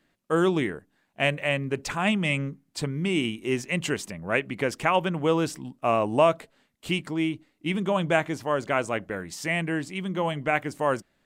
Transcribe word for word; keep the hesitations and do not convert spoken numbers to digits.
earlier. And and the timing, to me, is interesting, right? Because Calvin, Willis, uh, Luck, Kuechly, even going back as far as guys like Barry Sanders, even going back as far as